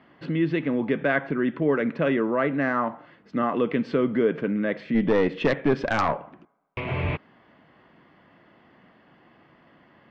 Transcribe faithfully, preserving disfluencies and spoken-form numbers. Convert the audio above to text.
music and we'll get back to the report. I can tell you right now, it's not looking so good for the next few days. Check this out.